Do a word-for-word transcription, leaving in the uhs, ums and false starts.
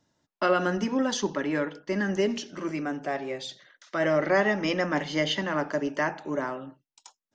A la mandíbula superior tenen dents rudimentàries, però rarament emergeixen a la cavitat oral.